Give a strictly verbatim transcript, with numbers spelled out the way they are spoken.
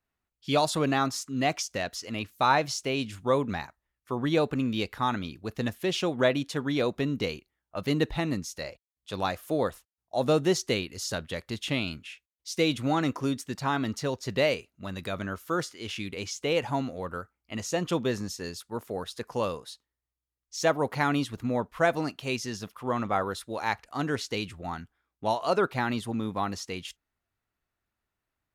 He also announced next steps in a five-stage roadmap for reopening the economy with an official ready-to-reopen date of Independence Day, July fourth, although this date is subject to change. Stage one includes the time until today, when the governor first issued a stay-at-home order and essential businesses were forced to close. Several counties with more prevalent cases of coronavirus will act under Stage one, while other counties will move on to Stage two.